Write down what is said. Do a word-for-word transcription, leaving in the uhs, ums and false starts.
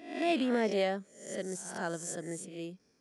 "Maybe, my dear," said Missus Tulliver submissively.